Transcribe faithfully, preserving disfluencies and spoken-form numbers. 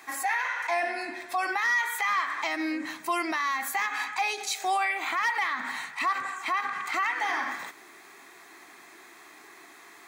M for masa, M for masa, H for Hannah, ha ha Hannah.